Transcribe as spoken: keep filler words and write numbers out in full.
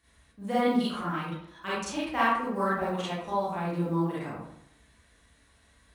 Then he cried, I take back the word by which I qualified you a moment ago.